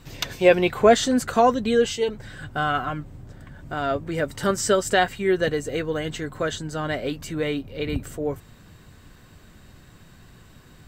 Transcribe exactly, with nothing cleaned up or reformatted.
If you have any questions, call the dealership. Uh, I'm, uh, we have tons of sales staff here that is able to answer your questions on it. eight two eight, eight eight four